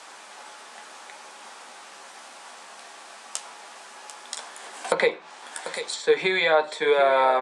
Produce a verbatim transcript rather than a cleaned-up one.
Okay, okay. So here we are to uh,